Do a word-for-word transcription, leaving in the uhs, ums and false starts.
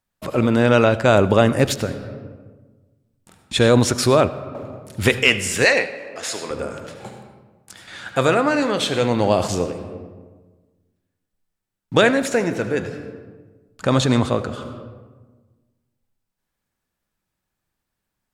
על מנהל הלהקה, על בריין אפסטיין, שהיה הומוסקסואל. ואת זה אסור לדעת. אבל למה אני אומר שלנו נורא אכזרי? בריין אפסטיין התאבד כמה שנים אחר כך.